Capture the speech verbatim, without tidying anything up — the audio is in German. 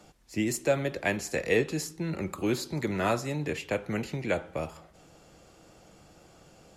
Sie ist damit eines der ältesten und größten Gymnasien der Stadt Mönchengladbach.